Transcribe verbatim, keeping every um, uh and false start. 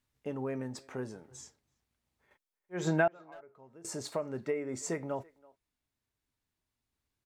in women's prisons. Here's another article. This is from the Daily Signal.